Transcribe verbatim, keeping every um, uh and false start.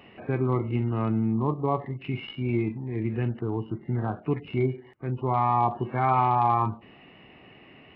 țărilor din nordul Africii și, evident, o susținere a Turciei pentru a putea